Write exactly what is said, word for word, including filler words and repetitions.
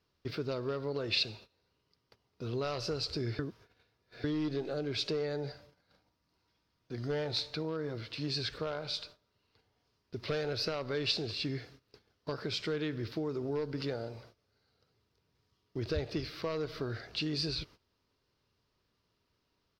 for thy revelation that allows us to read and understand the grand story of Jesus Christ, the plan of salvation that you orchestrated before the world began. We thank thee, Father, for Jesus.